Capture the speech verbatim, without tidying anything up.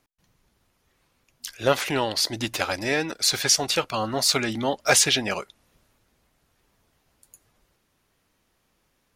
L'influence méditerranéenne se fait sentir par un ensoleillement assez généreux.